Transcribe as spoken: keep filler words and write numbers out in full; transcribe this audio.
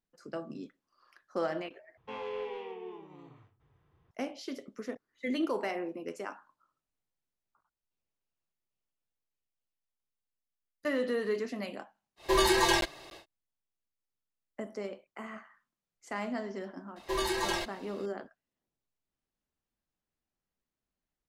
土豆泥和那个，哎，是不是是 Lingoberry 那个酱？对对对对对，就是那个。呃，对啊，想一想就觉得很好吃，晚饭又饿了。